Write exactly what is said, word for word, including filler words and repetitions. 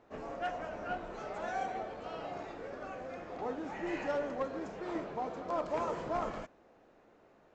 Work your speed, Jerry. Work your speed. Punch him up. Box, box.